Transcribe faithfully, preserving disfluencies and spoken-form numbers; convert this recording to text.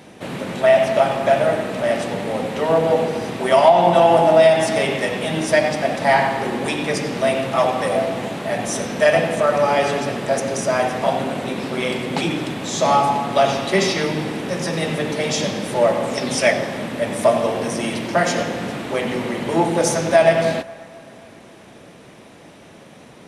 The plant's gotten better, the plants were more durable. We all know in the landscape that insects attack the weakest link out there, and synthetic fertilizers and pesticides ultimately create weak, soft, lush tissue that's an invitation for insect and fungal disease pressure. When you remove the synthetics,